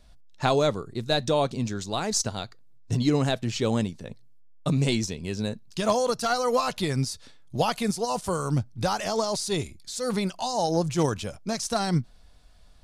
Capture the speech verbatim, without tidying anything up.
However, if that dog injures livestock, then you don't have to show anything. Amazing, isn't it? Get a hold of Tyler Watkins, Watkins Law Firm dot L L C, serving all of Georgia. Next time